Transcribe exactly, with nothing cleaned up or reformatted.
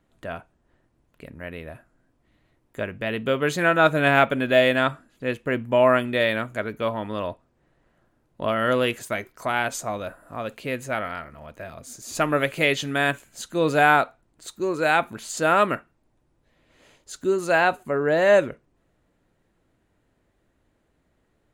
Duh. Getting ready to go to Betty Boopers. You know, nothing happened today, you know. Today's a pretty boring day, you know. Got to go home a little, a little early because, like, class, all the all the kids, I don't, I don't know what the hell. It's summer vacation, man. School's out. School's out for summer. School's out forever.